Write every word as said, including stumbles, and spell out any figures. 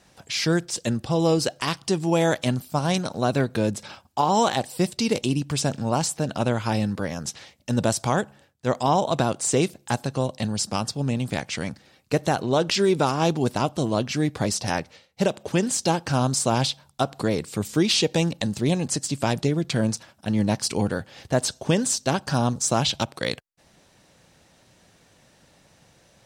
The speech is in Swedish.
Shirts and polos, activewear, and fine leather goods, all at fifty to eighty percent less than other high-end brands. And the best part? They're all about safe, ethical, and responsible manufacturing. Get that luxury vibe without the luxury price tag. Hit up quince.com slash upgrade for free shipping and three sixty-five day returns on your next order. That's quince.com slash upgrade.